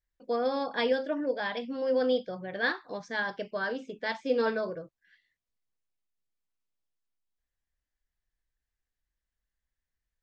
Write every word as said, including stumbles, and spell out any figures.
Puedo, hay otros lugares muy bonitos, ¿verdad? O sea, que pueda visitar si no logro.